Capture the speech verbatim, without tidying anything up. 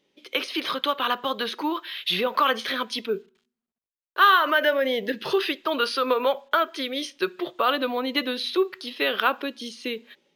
Exfiltre-toi par la porte de secours, je vais encore la distraire un petit peu. Ah, Madame Onide, profitons de ce moment intimiste pour parler de mon idée de soupe qui fait rapetisser.